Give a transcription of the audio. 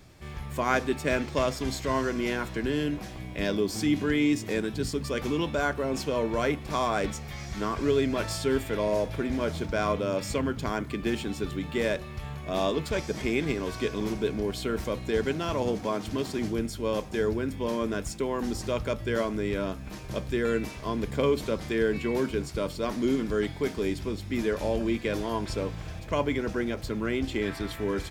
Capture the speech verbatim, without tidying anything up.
five to ten plus, a little stronger in the afternoon, and a little sea breeze, and it just looks like a little background swell, right tides, not really much surf at all, pretty much about uh, summertime conditions as we get. Uh, looks like the Panhandle is getting a little bit more surf up there, but not a whole bunch. Mostly wind swell up there. Wind's blowing. That storm is stuck up there on the uh, up there and on the coast up there in Georgia and stuff. So not moving very quickly. It's supposed to be there all weekend long, so it's probably going to bring up some rain chances for us